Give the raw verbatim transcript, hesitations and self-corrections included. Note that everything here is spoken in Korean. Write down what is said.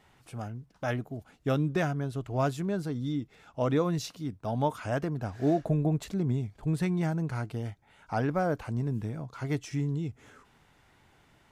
말고 연대하면서 도와주면서 이 어려운 시기 넘어가야 됩니다. 오공공칠님이 동생이 하는 가게 알바 다니는데요. 가게 주인이